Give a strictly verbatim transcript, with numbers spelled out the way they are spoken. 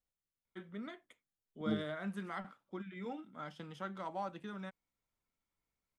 منك، مم. وانزل معاك كل يوم عشان نشجع بعض كده ونعمل